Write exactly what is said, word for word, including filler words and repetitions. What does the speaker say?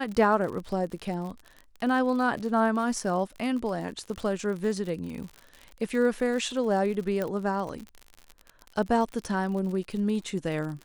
doubt it," replied the Count, "and I will not deny myself and Blanche the pleasure of visiting you, if your affairs should allow you to be at La Vallée, about the time when we can meet you there."